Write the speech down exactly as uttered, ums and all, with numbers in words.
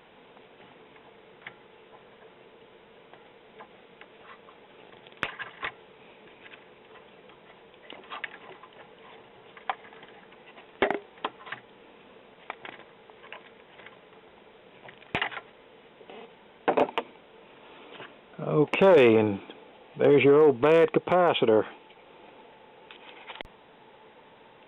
Okay, and there's your old bad capacitor.